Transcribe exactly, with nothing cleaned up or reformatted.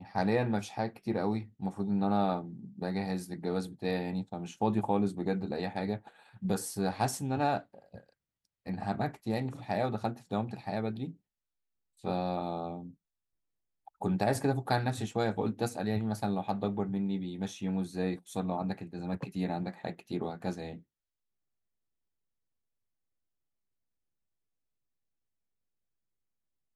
حاليا ما فيش حاجات كتير قوي، المفروض ان انا بجهز للجواز بتاعي يعني، فمش فاضي خالص بجد لاي حاجه. بس حاسس ان انا انهمكت يعني في الحياه ودخلت في دوامه الحياه بدري. فكنت عايز كده افك عن نفسي شويه، فقلت اسال يعني مثلا لو حد اكبر مني بيمشي يومه ازاي، خصوصا لو عندك التزامات كتير، عندك حاجات كتير وهكذا يعني.